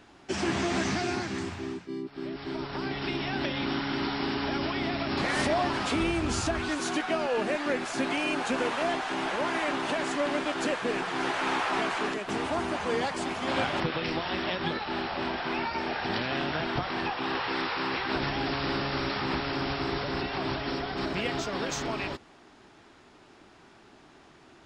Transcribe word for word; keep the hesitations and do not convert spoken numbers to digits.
This is for the Canucks. It's behind the Emmy, and we have a fourteen seconds to go. Henrik Sedin to the net. Ryan Kesler with the tip in. Kesler gets perfectly executed. Back to the line, Edler. And that puck. The X R S one in.